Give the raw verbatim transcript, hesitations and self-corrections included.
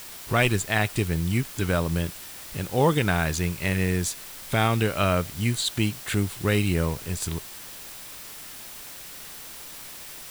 Wright is active in youth development and organizing and is founder of Youth Speak Truth Radio.